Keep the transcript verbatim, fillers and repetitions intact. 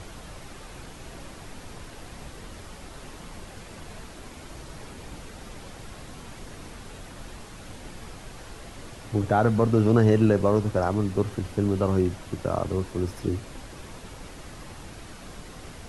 وانت عارف برضه جونا هيل برضه كان عامل دور في الفيلم ده رهيب بتاع دور فول ستريت.